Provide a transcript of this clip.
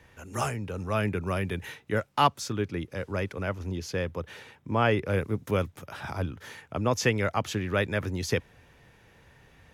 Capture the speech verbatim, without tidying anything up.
and round and round and round, and you're absolutely uh, right on everything you say. But my, uh, well, I'll, I'm not saying you're absolutely right in everything you say.